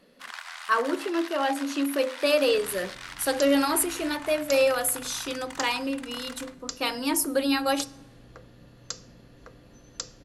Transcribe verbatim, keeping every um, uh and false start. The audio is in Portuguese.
A última que eu assisti foi Teresa. Só que eu já não assisti na T V, eu assisti no Prime Video, porque a minha sobrinha gosta